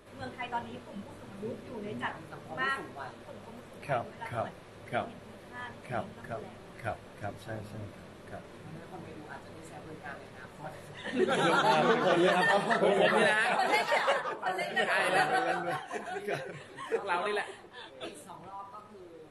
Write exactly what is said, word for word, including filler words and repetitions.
เมืองไทยตอนนี้กลุ่มผู้สูงอายุอยู่ในจัดมากครับครับครับครับครับครับครับใช่ใช่ครับคนไปดูอาจจะได้ใช้บริการในอนาคตทุกคนเลยครับผมนี่นะใช่แล้วเรานี่แหละอีกสองรอบก็คือ